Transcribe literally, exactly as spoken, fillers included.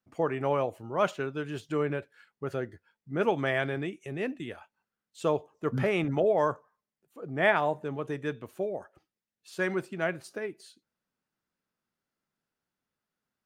importing oil from Russia. They're just doing it with a middleman in the, in India. So they're paying more now than what they did before. Same with the United States.